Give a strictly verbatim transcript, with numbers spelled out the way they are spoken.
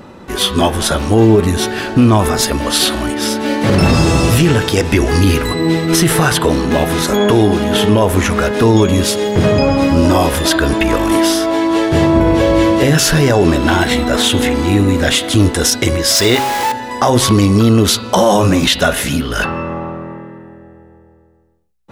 Novos amores, novas emoções. Vila que é Belmiro se faz com novos atores, novos jogadores, novos campeões. Essa é a homenagem da Souvenir e das tintas M C aos meninos homens da Vila.